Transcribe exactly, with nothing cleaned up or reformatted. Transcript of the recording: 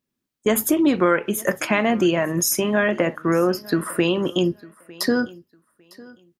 Justin Bieber is a Canadian singer that rose to fame in two thousand.